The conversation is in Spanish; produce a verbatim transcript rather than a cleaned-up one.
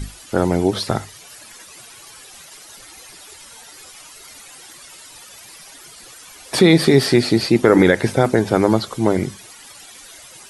pero me gusta. Sí, sí, sí, sí, sí, pero mira que estaba pensando más como en,